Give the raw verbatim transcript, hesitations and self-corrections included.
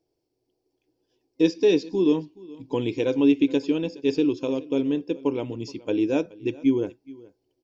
Este escudo, con ligeras modificaciones, es el usado actualmente por la Municipalidad de Piura.